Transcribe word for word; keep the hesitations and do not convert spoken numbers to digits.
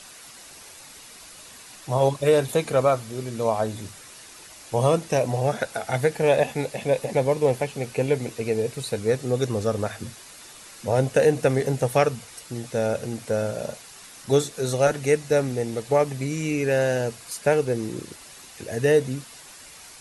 ما هو هي الفكره بقى، بيقول اللي هو عايزه. ما هو انت، ما هو إح- على فكره احنا احنا احنا برضو ما ينفعش نتكلم من الايجابيات والسلبيات من وجهه نظرنا احنا. ما هو انت انت م- انت فرد. انت انت جزء صغير جدا من مجموعه كبيره بتستخدم الاداه دي.